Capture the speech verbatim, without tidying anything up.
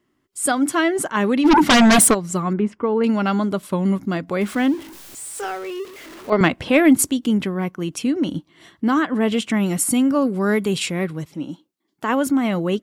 Sometimes I would even find myself zombie scrolling when I'm on the phone with my boyfriend. Sorry. Or my parents speaking directly to me, not registering a single word they shared with me. That was my awake